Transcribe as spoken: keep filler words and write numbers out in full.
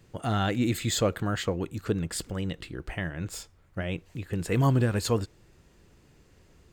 Uh, if you saw a commercial, you couldn't explain it to your parents, right? You couldn't say, Mom and Dad, I saw this